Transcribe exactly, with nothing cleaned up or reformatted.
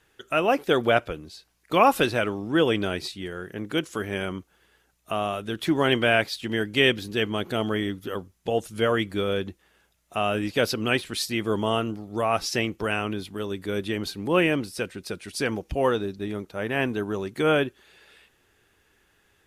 I like their weapons. Goff has had a really nice year, and good for him. Uh, their two running backs, Jahmyr Gibbs and David Montgomery, are both very good. Uh, he's got some nice receiver. Amon-Ra Saint Brown is really good. Jameson Williams, et cetera, et cetera. Sam Laporta, the, the young tight end, they're really good.